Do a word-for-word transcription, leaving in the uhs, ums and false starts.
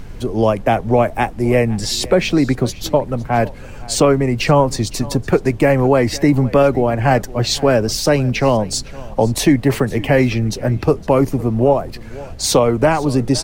like that right at the end, especially because Tottenham had so many chances to, to put the game away. Steven Bergwijn had, I swear, the same chance on two different occasions and put both of them wide. So that was a dis-